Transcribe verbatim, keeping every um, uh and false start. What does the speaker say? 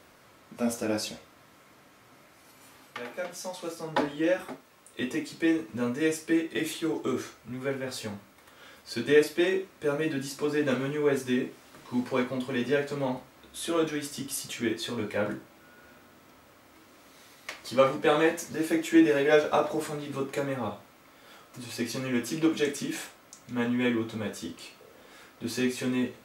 d'installation. La quatre cent soixante-deux I R est équipée d'un D S P F I O E, nouvelle version. Ce D S P permet de disposer d'un menu U S D que vous pourrez contrôler directement sur le joystick situé sur le câble, qui va vous permettre d'effectuer des réglages approfondis de votre caméra, de sélectionner le type d'objectif, manuel ou automatique, de sélectionner